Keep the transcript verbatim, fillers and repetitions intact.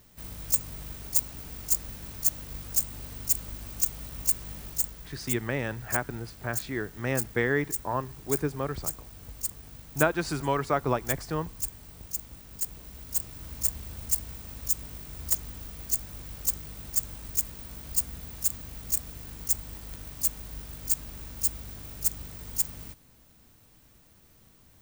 To see a man happen this past year, man buried on with his motorcycle. Not just his motorcycle like next to him.